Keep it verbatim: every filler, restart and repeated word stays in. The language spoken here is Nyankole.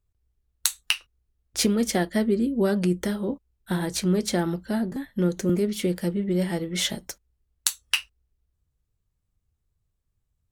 kimwe kya kabiri waagiitaho aha kimwe kya mukaaga nootunga ebicweka bibiri ahari bishatu.